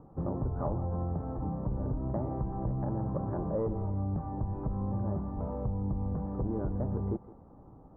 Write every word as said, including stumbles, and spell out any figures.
Một cái khẩu cái khả năng vận hành êm này cũng như là các vị trí